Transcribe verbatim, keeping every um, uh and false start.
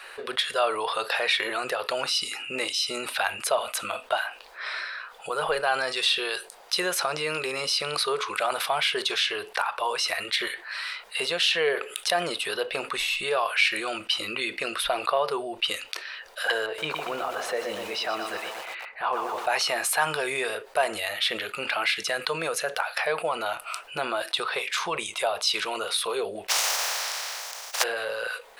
不知道如何开始扔掉东西，内心烦躁怎么办？我的回答呢，就是记得曾经林林星所主张的方式就是打包闲置，也就是将你觉得并不需要、使用频率并不算高的物品，呃，一股脑的塞进一个箱子里。然后如果发现三个月、半年甚至更长时间都没有再打开过呢，那么就可以处理掉其中的所有物品。呃，